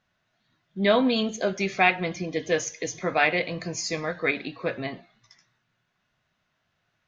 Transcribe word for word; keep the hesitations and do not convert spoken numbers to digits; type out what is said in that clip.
No means of defragmenting the disk is provided in consumer-grade equipment.